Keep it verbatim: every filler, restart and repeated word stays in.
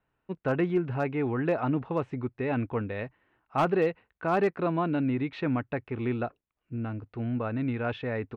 ತಡೆಯಿಲ್ದ ಹಾಗೆ ಒಳ್ಳೆ ಅನುಭವ ಸಿಗುತ್ತೆ ಅನ್ಕೊಂಡೆ, ಆದ್ರೆ ಕಾರ್ಯಕ್ರಮ ನನ್ ನಿರೀಕ್ಷೆ ಮಟ್ಟಕ್ಕಿರ್ಲಿಲ್ಲ. ನಂಗ್ ತುಂಬಾನೇ ನಿರಾಶೆ ಆಯ್ತು.